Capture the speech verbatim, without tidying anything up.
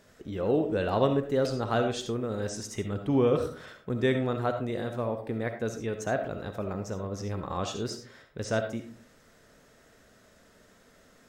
Jo, wir labern mit der so eine halbe Stunde und dann ist das Thema durch. Und irgendwann hatten die einfach auch gemerkt, dass ihr Zeitplan einfach langsamer, was sich am Arsch ist. Weshalb die